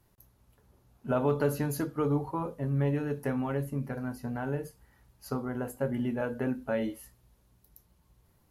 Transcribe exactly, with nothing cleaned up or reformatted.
La votación se produjo en medio de temores internacionales sobre la estabilidad del país.